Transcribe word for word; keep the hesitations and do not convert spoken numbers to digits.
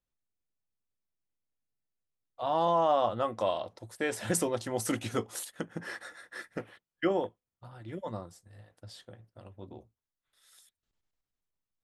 ああ、なんか特定されそうな気もするけど量、ああ、量なんですね。確かになるほど。